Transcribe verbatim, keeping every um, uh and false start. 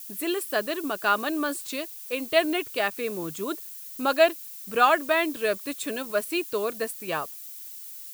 ضِلعہٕ صدر مقامن منٛز چھِ انٹرنٮ۪ٹ کیفے موٗجوٗد، مگر براڈ بینڈ رٲبطہٕ چھُنہٕ وصیح طور دٔستیاب۔